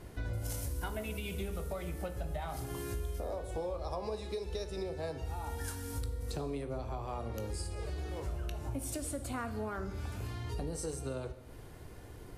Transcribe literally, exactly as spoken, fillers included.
How many do you do before you put them down? Uh, for how much you can catch in your hand. Ah. Tell me about how hot it is. It's just a tad warm. And this is the